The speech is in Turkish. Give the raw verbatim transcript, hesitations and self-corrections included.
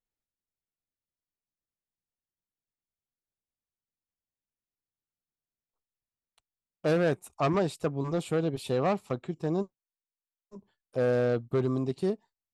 Evet ama işte bunda şöyle bir şey var. Fakültenin e, bölümündeki